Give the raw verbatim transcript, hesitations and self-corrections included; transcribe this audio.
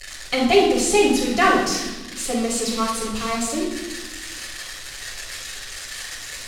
"And they'd be saints we don't," said Missus Watson piously.